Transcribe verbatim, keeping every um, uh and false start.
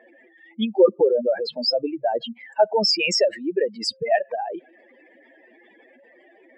Incorporando a responsabilidade, a consciência vibra, desperta e